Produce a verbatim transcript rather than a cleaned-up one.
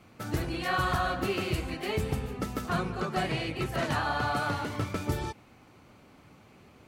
दुनिया भी एक दिन हमको करेगी सलाम।